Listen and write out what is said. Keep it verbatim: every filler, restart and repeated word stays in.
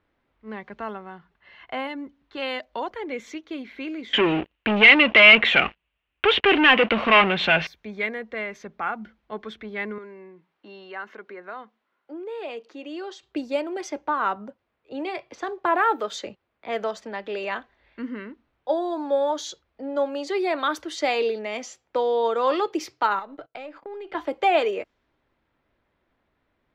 Ναι, κατάλαβα. Ε, και όταν εσύ και οι φίλοι σου πηγαίνετε έξω, πώς περνάτε το χρόνο σας? Πηγαίνετε σε pub, όπως πηγαίνουν οι άνθρωποι εδώ? Ναι, κυρίως πηγαίνουμε σε pub. Είναι σαν παράδοση εδώ στην Αγγλία. Mm-hmm. Όμως, νομίζω για εμάς τους Έλληνες, το ρόλο της pub έχουν οι καφετέριες.